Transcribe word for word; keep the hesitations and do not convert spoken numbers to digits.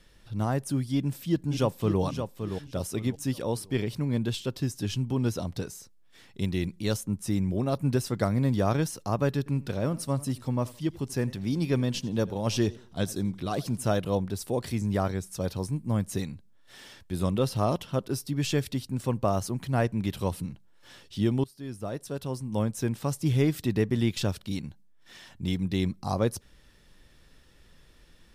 nahezu jeden vierten Job verloren. Das ergibt sich aus Berechnungen des Statistischen Bundesamtes. In den ersten zehn Monaten des vergangenen Jahres arbeiteten dreiundzwanzig Komma vier Prozent weniger Menschen in der Branche als im gleichen Zeitraum des Vorkrisenjahres zweitausendneunzehn. Besonders hart hat es die Beschäftigten von Bars und Kneipen getroffen. Hier musste seit zweitausendneunzehn fast die Hälfte der Belegschaft gehen. Neben dem Arbeits